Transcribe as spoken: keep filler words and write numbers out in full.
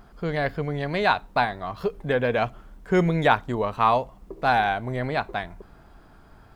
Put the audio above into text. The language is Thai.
คือไงคือมึงยังไม่อยากแต่งเหรอคือเดี๋ยวเดี๋ยวเดี๋ยวคือมึงอยากอยู่กับเขาแต่มึงยังไม่อยากแต่ง